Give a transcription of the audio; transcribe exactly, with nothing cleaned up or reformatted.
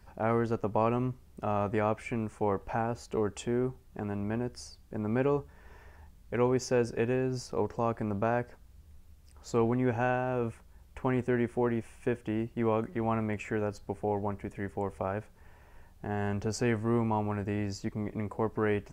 Hours at the bottom, uh, the option for past or to, and then minutes in the middle. It always says it is, o'clock in the back. So when you have twenty, thirty, forty, fifty, you, you want to make sure that's before one, two, three, four, five. And to save room on one of these, you can incorporate